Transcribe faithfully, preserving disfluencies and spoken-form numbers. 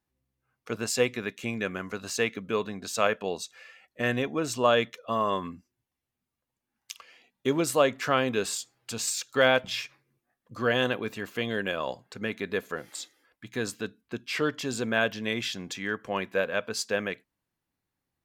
for the sake of the kingdom and for the sake of building disciples. And it was like, um, it was like trying to, to scratch granite with your fingernail to make a difference, because the, the church's imagination, to your point, that epistemic